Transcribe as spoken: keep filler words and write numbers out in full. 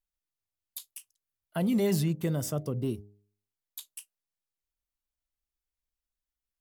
Anyị na-ezu ike na Satọde.